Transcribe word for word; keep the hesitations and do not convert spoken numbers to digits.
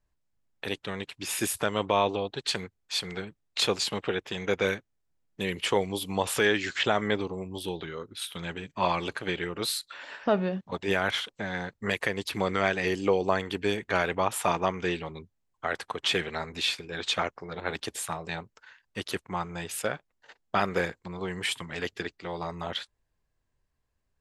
elektronik bir sisteme bağlı olduğu için şimdi çalışma pratiğinde de ne bileyim çoğumuz masaya yüklenme durumumuz oluyor. Üstüne bir ağırlık veriyoruz. Tabii. O diğer e, mekanik manuel elle olan gibi galiba sağlam değil onun. Artık o çeviren dişlileri, çarkları, hareketi sağlayan ekipman neyse. Ben de bunu duymuştum elektrikli olanlar